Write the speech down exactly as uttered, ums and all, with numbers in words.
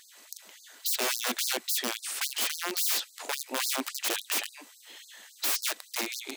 So I go to functions, point one projection, select the